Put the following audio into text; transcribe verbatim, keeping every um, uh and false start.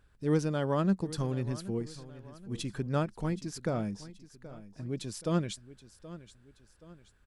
There was an ironical tone in his voice, which he could not quite disguise, and which astonished